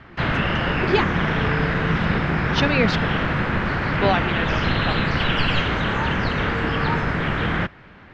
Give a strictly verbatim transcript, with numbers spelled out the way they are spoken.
Yeah. Show me your screen. Well, I mean, I don't know.